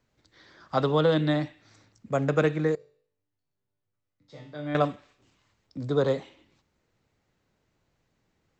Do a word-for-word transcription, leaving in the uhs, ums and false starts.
അതുപോലെ തന്നെ ബണ്ടപ്പരക്കിൽ ചെണ്ടമേളം ഇതുവരെ